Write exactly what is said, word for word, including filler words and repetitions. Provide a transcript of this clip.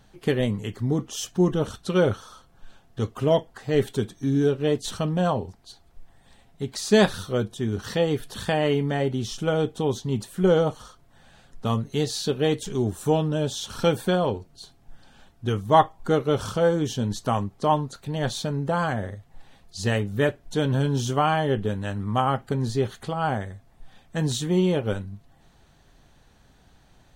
Kering, ik moet spoedig terug. De klok heeft het uur reeds gemeld. Ik zeg het u, geeft gij mij die sleutels niet vlug, dan is reeds uw vonnis geveld. De wakkere geuzen staan tandknersen daar. Zij wetten hun zwaarden en maken zich klaar en zweren.